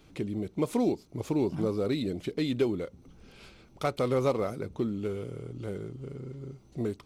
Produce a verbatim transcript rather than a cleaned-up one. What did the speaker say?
كلمة مفروض مفروض نعم. نظريا في أي دولة قطع نظر على كل ما